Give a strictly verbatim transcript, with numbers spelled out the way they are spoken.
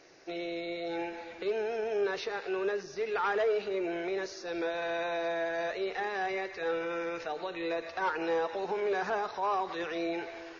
إن نشأ ننزل عليهم من السماء آية فظلت أعناقهم لها خاضعين